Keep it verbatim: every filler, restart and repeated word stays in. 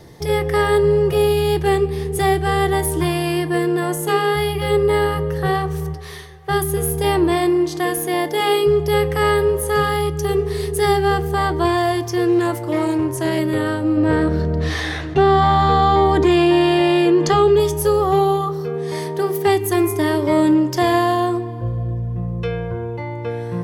Der kann geben, selber das Leben aus eigener Kraft. Was ist der Mensch, dass er denkt, er kann Zeiten selber verwalten aufgrund seiner Macht? Bau den Turm nicht zu hoch, du fällst sonst darunter.